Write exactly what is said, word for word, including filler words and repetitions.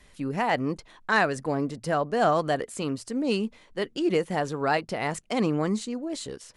If you hadn't, I was going to tell Bill that it seems to me that Edith has a right to ask anyone she wishes.